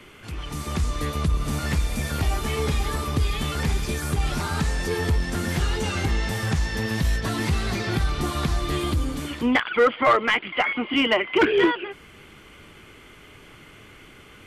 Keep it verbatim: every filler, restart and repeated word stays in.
Number four, Michael Jackson Thriller.